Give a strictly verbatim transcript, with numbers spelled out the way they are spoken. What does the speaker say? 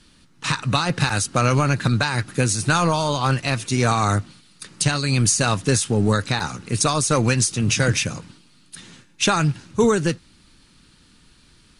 pa- bypassed, but I want to come back because it's not all on F D R telling himself this will work out. It's also Winston Churchill. Sean, who are the